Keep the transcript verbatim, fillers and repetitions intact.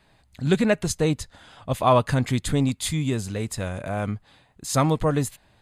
Looking at the state of our country twenty-two years later, um, some will probably